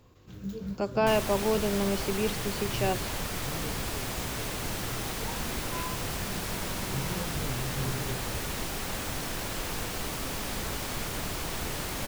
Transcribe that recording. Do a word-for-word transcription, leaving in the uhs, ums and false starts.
какая погода в новосибирске сейчас